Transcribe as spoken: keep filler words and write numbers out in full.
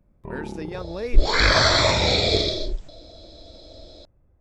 Where's the young lady?